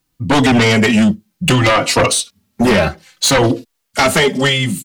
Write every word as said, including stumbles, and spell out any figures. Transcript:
boogeyman that you do not trust. Yeah. So I think we've